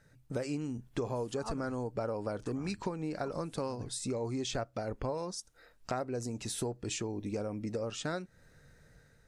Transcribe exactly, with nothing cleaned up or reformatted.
و این دو حاجت منو برآورده میکنی. الان تا سیاهی شب برپاست، قبل از اینکه صبح بشه و دیگران بیدار شن،